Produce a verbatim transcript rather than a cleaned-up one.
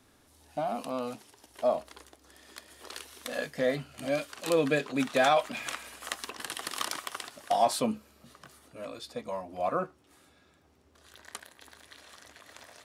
Huh? Uh, oh. Okay. Yeah, a little bit leaked out. Awesome. All right, let's take our water.